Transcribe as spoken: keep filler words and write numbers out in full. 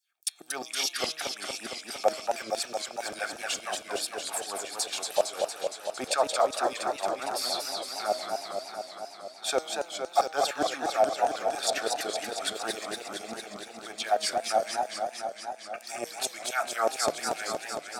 really so that's really this trip to Jackson and we can't